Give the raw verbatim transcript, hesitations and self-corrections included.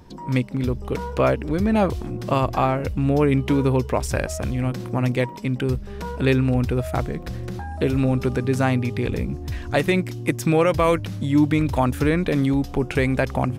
make me look good. But women are uh, are more into the whole process, and you know want to get into a little more into the fabric, a little more into the design detailing. I think it's more about you being confident and you portraying that conf-